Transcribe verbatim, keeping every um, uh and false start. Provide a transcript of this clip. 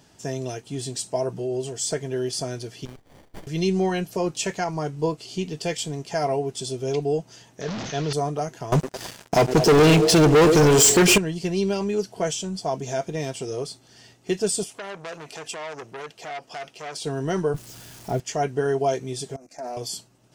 thing like using spotter bulls or secondary signs of heat. If you need more info, check out my book, Heat Detection in Cattle, which is available at Amazon dot com. I'll put the link to the book in the description, or you can email me with questions. I'll be happy to answer those. Hit the subscribe button to catch all the Bred Cow podcasts. And remember, I've tried Barry White music on cows.